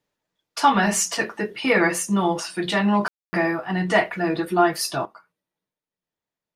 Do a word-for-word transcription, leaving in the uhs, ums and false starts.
Thomas took the "Peeress" north for general cargo and a deckload of livestock.